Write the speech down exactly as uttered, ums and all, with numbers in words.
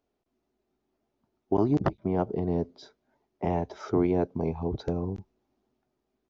Will you pick me up in it at three at my hotel?